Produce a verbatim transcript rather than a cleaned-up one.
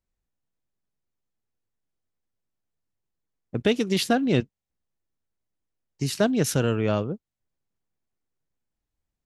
E peki dişler niye dişler niye sararıyor abi?